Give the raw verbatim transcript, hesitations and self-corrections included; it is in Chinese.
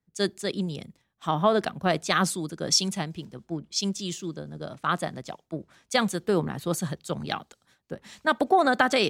这这一年好好的赶快加速这个新产品的步新技术的那个发展的脚步，这样子对我们来说是很重要的。对，那不过呢，大家也